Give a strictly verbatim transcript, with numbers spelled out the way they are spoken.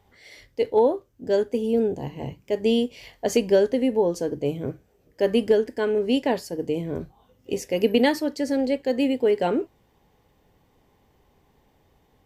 ਤੇ ਉਹ ਗਲਤ ਹੀ ਹੁੰਦਾ ਹੈ। ਕਦੀ ਅਸੀਂ ਗਲਤ ਵੀ ਬੋਲ ਸਕਦੇ ਹਾਂ, ਕਦੀ ਗਲਤ ਕੰਮ ਵੀ ਕਰ ਸਕਦੇ ਹਾਂ। ਇਸ ਕਰਕੇ ਬਿਨਾਂ ਸੋਚੇ ਸਮਝੇ ਕਦੀ ਵੀ ਕੋਈ ਕੰਮ